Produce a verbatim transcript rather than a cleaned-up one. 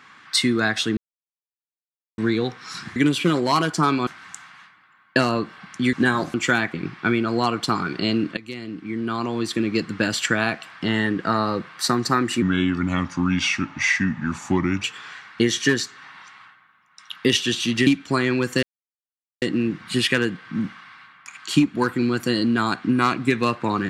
to actually real. You're going to spend a lot of time on uh, you're now on tracking. I mean, a lot of time. And again, you're not always going to get the best track, and uh, sometimes you, you may even have to reshoot your footage. It's just, it's just you just keep playing with it, and just got to keep working with it and not not give up on it.